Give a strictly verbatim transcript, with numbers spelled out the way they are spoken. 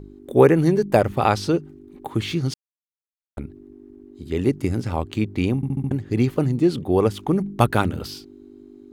کورٮ۪ن ہٕنٛدِ طرفہٕ آسہٕ خوشی ہٕنٛز ییٚلہ تہنٛز ہاکی ٹیم حریفن ہٕنٛدس گولس کُن پکان ٲس۔